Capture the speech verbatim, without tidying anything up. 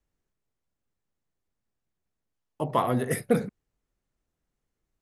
Opa, olha,